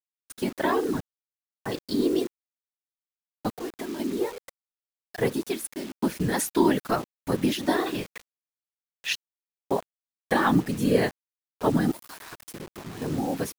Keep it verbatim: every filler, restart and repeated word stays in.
травмы, а именно в какой-то момент родительская любовь настолько побеждает, что там, где по моему характеру, по моему воспитанию,